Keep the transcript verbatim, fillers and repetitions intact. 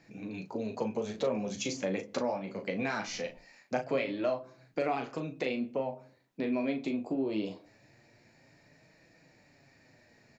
un, un compositore, un musicista elettronico che nasce da quello, però al contempo nel momento in cui